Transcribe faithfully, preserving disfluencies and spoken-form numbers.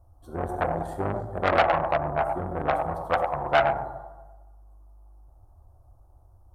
Nuestra misión era la contaminación de las muestras con uranio.